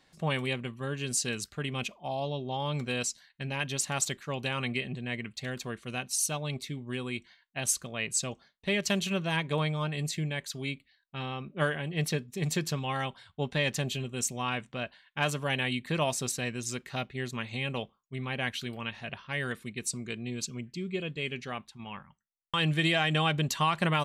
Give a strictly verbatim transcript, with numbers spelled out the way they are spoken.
point, we have divergences pretty much all along this, and that just has to curl down and get into negative territory for that selling to really escalate. So pay attention to that going on into next week. Um, or into into tomorrow. We'll pay attention to this live, but as of right now, you could also say this is a cup, here's my handle. We might actually want to head higher if we get some good news, and we do get a data drop tomorrow. NVIDIA, I know I've been talking about